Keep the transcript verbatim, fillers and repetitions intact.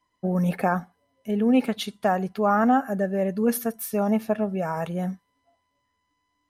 Unica, è l'unica città lituana ad avere due stazioni ferroviarie.